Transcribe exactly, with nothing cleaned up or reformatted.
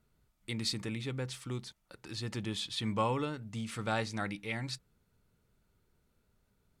In de Sint-Elisabethsvloed zitten dus symbolen die verwijzen naar die ernst.